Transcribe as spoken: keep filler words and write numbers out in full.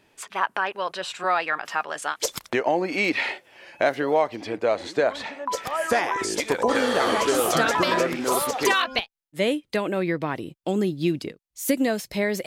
That bite will destroy your metabolism. You only eat after walking ten thousand steps. Fast. Stop it. Stop it. They don't know your body. Only you do. Signos pairs